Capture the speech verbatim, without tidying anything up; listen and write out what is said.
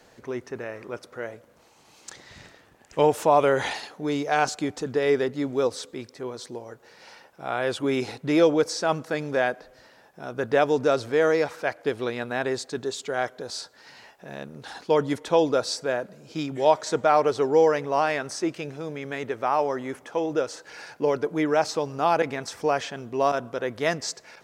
today. Let's pray. Oh, Father, we ask you today that you will speak to us, Lord, uh, as we deal with something that uh, the devil does very effectively, and that is to distract us. And Lord, you've told us that he walks about as a roaring lion, seeking whom he may devour. You've told us, Lord, that we wrestle not against flesh and blood, but against